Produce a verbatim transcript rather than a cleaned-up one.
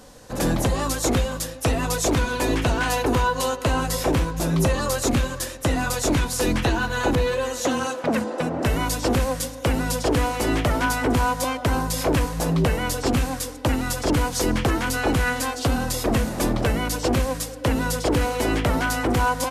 Девочка, девочка летает в облаках. Эта девочка, девочка всегда на виражах. Девочка, девочка летает в облаках. Девочка, девочка всегда на виражах. Девочка, девочка летает в облаках.